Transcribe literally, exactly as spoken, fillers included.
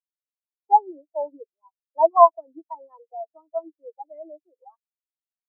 ช่วงนี้โควิดไงแล้วพอคนที่ไปงานแฟร์ช่วงต้นปีก็จะได้รู้สึกว่า